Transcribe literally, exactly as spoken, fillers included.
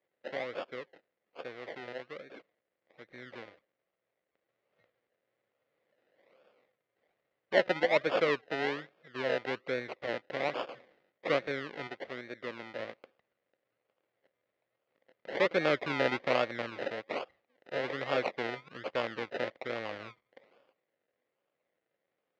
Five step, cover to our right, taking enjoy. Welcome to episode three of the All Good Things podcast, jumping in between the dim and dark. Circa nineteen ninety-five and ninety-six, I was in high school in Steinberg, South Carolina.